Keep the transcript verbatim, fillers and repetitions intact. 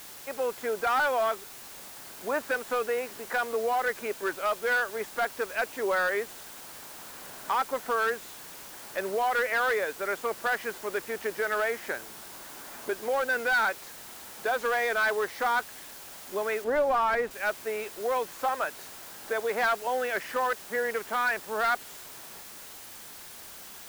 able to dialogue with them so they become the water keepers of their respective estuaries, aquifers, and water areas that are so precious for the future generations. But more than that, Desiree and I were shocked when we realized at the World Summit that we have only a short period of time, perhaps